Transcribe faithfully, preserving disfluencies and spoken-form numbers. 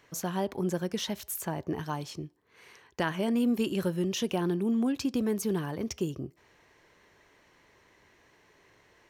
außerhalb unserer Geschäftszeiten erreichen. Daher nehmen wir Ihre Wünsche gerne nun multidimensional entgegen.